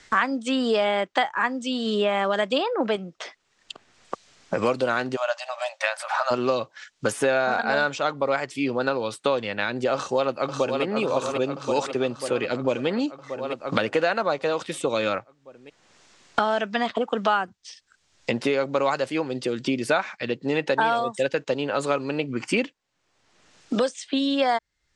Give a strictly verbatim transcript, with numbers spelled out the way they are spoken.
عندي آه، ت... عندي آه، ولدين وبنت. برضه انا عندي ولدين وبنت، يعني سبحان الله. بس سبحان انا الله. مش اكبر واحد فيهم، انا الوسطاني، يعني عندي اخ ولد اكبر مني واخ بنت واخت بنت سوري اكبر مني، بعد كده انا، بعد كده اختي الصغيره. اه ربنا يخليكم لبعض. انت اكبر واحده فيهم، انت قلتي لي صح؟ الاثنين التانيين او اه الثلاثه التانيين اصغر منك بكتير. بص في